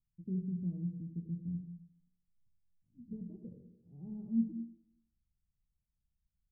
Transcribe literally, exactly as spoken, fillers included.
C'était aussi ça aussi, c'était ça. Mais en fait, heu, en fait